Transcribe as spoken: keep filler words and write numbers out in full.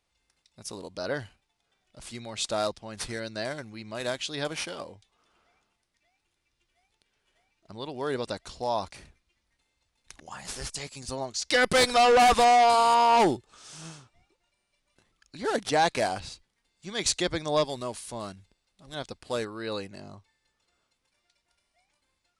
That's a little better. A few more style points here and there, and we might actually have a show. I'm a little worried about that clock. Why is this taking so long? Skipping the level! You're a jackass. You make skipping the level no fun. I'm going to have to play really now.